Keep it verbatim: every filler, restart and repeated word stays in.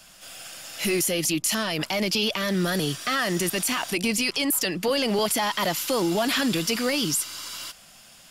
Who saves you time, energy and money, and is the tap that gives you instant boiling water at a full one hundred degrees.